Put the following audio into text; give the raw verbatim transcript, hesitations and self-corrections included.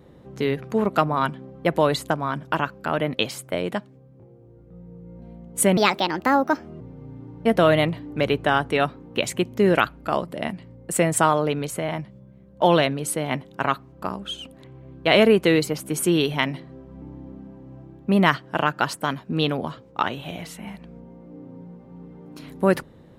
purkamaan ja poistamaan rakkauden esteitä. Sen jälkeen on tauko. Ja toinen meditaatio keskittyy rakkauteen, sen sallimiseen, olemiseen, rakkaus. Ja erityisesti siihen minä rakastan minua aiheeseen. Voit